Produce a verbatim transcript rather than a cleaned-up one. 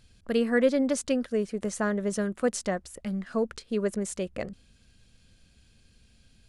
but he heard it indistinctly through the sound of his own footsteps and hoped he was mistaken.